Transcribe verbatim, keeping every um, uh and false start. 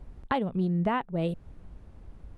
I don't mean that way.